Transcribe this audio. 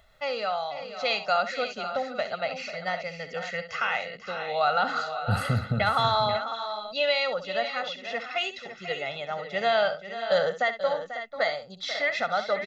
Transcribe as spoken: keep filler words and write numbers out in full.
哎呦，这个说起东北的美食，那真的就是太多了。然后，因为我觉得它是不是黑土地的原因呢？我觉得，呃，在东北你吃什么都比